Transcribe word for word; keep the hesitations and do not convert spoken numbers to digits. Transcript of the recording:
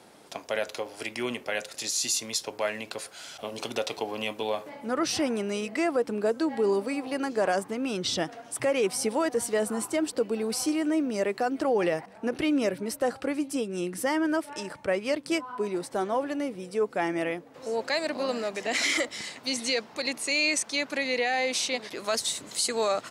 Там порядка в регионе, порядка тридцати семи стобальников. Никогда такого не было. Нарушений на ЕГЭ в этом году было выявлено гораздо меньше. Скорее всего, это связано с тем, что были усилены меры контроля. Например, в местах проведения экзаменов и их проверки были установлены видеокамеры. О, камер было много, да? Везде полицейские, проверяющие. У вас всего